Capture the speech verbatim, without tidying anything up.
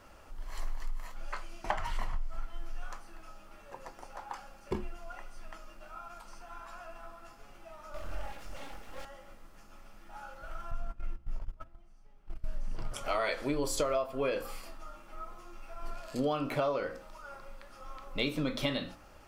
Alright, we will start off with one color. Nathan MacKinnon.